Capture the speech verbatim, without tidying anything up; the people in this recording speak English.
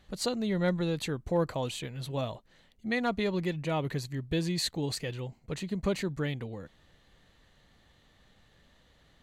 but suddenly you remember that you're a poor college student as well. You may not be able to get a job because of your busy school schedule, but you can put your brain to work.